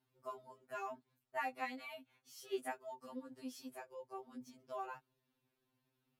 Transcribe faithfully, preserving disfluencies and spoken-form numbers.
公分高，大概呢四十五公分对四十五公分真大啦。